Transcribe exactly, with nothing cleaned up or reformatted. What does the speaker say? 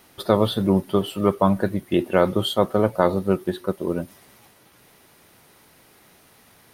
Stava seduto sulla panca di pietra addossata alla casa del pescatore.